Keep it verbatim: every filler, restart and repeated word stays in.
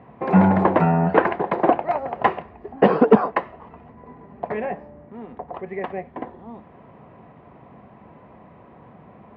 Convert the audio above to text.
Very nice. Mm. What do you guys think?